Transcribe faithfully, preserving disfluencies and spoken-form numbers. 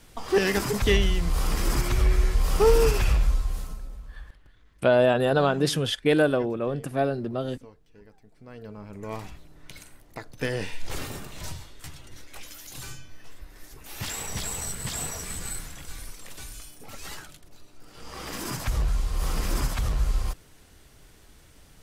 يا كابتن كيم. فيعني انا ما عنديش مشكله لو لو انت فعلا دماغك 개 같은 쿠나이냐나 일로 와. 딱대.